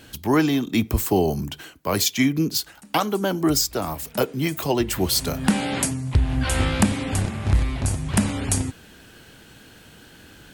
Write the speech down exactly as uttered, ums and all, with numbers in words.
Brilliantly performed by students and a member of staff at New College, Worcester.